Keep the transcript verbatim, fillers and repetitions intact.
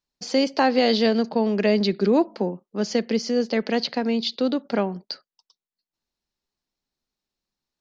Você está viajando com um grande grupo? Você precisa ter praticamente tudo pronto.